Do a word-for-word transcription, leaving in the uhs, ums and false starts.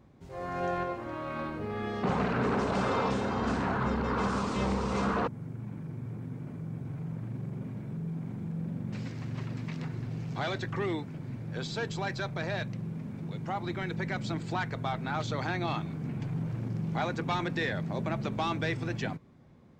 Pilot to crew, there's searchlights up ahead. We're probably going to pick up some flak about now, so hang on. Pilot to bombardier, open up the bomb bay for the jump.